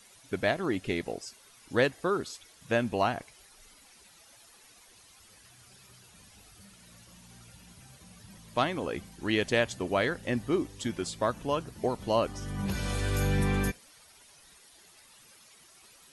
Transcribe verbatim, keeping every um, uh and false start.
The battery cables, red first, then black. Finally, reattach the wire and boot to the spark plug or plugs.